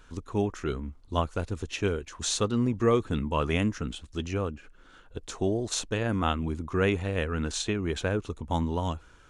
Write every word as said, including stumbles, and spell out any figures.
The courtroom, like that of a church, was suddenly broken by the entrance of the judge, a tall, spare man with grey hair and a serious outlook upon life.